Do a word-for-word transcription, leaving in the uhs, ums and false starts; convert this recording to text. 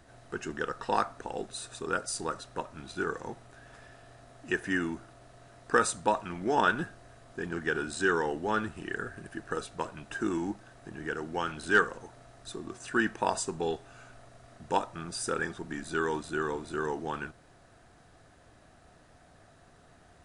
but you'll get a clock pulse, so that selects button zero. If you press button one, then you'll get a zero one here, and if you press button two, then you get a one zero. So the three possible button settings will be zero zero zero one and